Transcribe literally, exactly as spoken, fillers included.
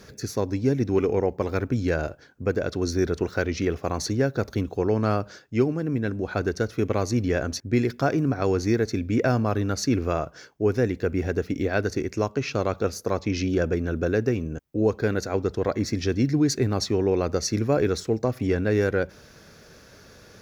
اقتصادية لدول أوروبا الغربية. بدأت وزيرة الخارجية الفرنسية كاترين كولونا يوما من المحادثات في برازيليا أمس بلقاء مع وزيرة البيئة مارينا سيلفا، وذلك بهدف إعادة إطلاق الشراكة الاستراتيجية بين البلدين. وكانت عودة الرئيس الجديد لويس إناسيو لولا دا سيلفا إلى السلطة في يناير